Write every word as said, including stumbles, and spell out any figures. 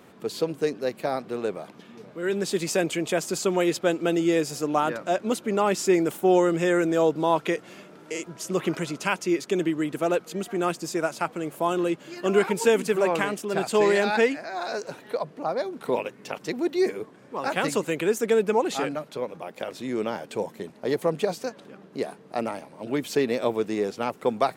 for something they can't deliver. We're in the city centre in Chester, somewhere you spent many years as a lad. Yeah. Uh, it must be nice seeing the Forum here in the old market. It's looking pretty tatty. It's going to be redeveloped. It must be nice to see that's happening finally you know, under a Conservative-led council and a Tory M P. I, I, God, I wouldn't call it tatty, would you? Well, the I council think, think it is. They're going to demolish I'm it. I'm not talking about council. You and I are talking. Are you from Chester? Yeah. Yeah, and I am. And we've seen it over the years, and I've come back